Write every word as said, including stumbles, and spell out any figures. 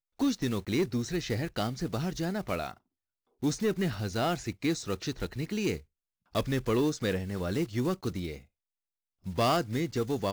कुछ दिनों के लिए दूसरे शहर काम से बाहर जाना पड़ा। उसने अपने हजार सिक्के सुरक्षित रखने के लिए अपने पड़ोस में रहने वाले एक युवक को दिए। बाद में जब वो